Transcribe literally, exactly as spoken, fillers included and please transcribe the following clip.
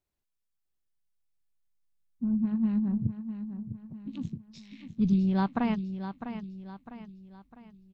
Jadi lapar ya. Jadi lapar ya. Jadi lapar ya. Jadi lapar ya.